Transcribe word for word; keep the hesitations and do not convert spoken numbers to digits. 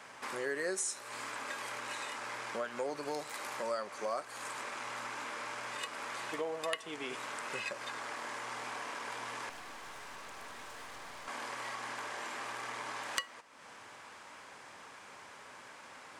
Here it is. One moldable alarm clock. To go with our T V.